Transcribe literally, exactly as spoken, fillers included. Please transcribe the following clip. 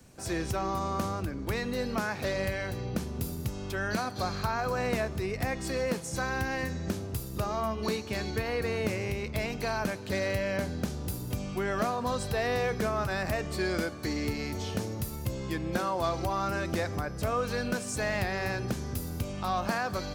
Is on and wind in my hair. Turn off the highway at the exit sign. Long weekend, baby, ain't gotta care. We're almost there, gonna head to the beach. You know I wanna get my toes in the sand. I'll have a